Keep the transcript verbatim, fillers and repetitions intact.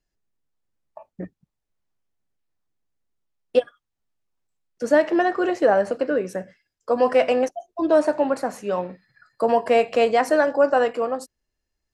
Y tú sabes que me da curiosidad eso que tú dices, como que en ese punto de esa conversación, como que, que ya se dan cuenta de que uno